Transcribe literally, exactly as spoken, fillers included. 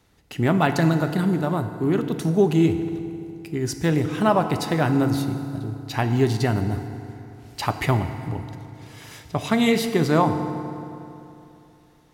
기묘한 말장난 같긴 합니다만 의외로 또 두 곡이 그 스펠링 하나밖에 차이가 안 나듯이 아주 잘 이어지지 않았나 자평을 해봅니다. 자, 황혜일 씨께서요.